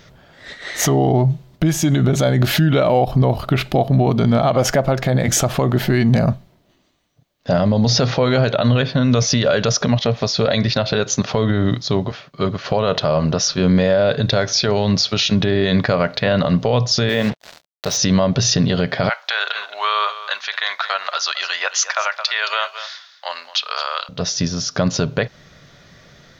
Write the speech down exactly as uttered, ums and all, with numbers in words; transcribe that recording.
so ein bisschen über seine Gefühle auch noch gesprochen wurde, ne? Aber es gab halt keine extra Folge für ihn, ja. Ja, man muss der Folge halt anrechnen, dass sie all das gemacht hat, was wir eigentlich nach der letzten Folge so ge- äh, gefordert haben, dass wir mehr Interaktion zwischen den Charakteren an Bord sehen, dass sie mal ein bisschen ihre Charakter in Ruhe entwickeln können, also ihre Jetzt-Charaktere, und äh, dass dieses ganze Back